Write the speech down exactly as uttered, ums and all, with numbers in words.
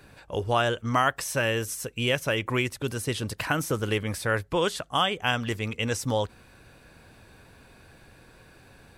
While Mark says, yes, I agree, it's a good decision to cancel the Leaving Cert, but I am living in a small